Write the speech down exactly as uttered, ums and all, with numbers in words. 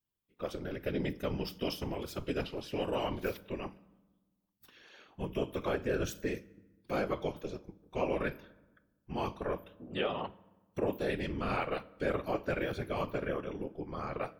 Eli niin mitkä minusta tuossa mallissa pitäisi olla silloin raamitettuna, on totta kai tietysti päiväkohtaiset kalorit, makrot, Joo. proteiinin määrä per ateria sekä aterioiden lukumäärä.